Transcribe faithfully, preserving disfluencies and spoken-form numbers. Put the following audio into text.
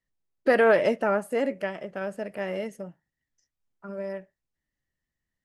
Pero estaba cerca, estaba cerca de eso. A ver.